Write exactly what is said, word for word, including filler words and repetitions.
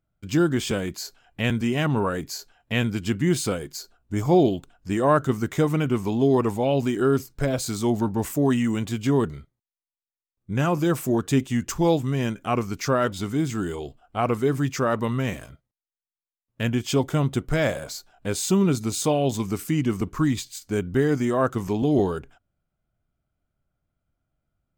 the Girgashites, and the Amorites, and the Jebusites. Behold, the ark of the covenant of the Lord of all the earth passes over before you into Jordan. Now therefore take you twelve men out of the tribes of Israel, out of every tribe a man. And it shall come to pass, as soon as the soles of the feet of the priests that bear the ark of the Lord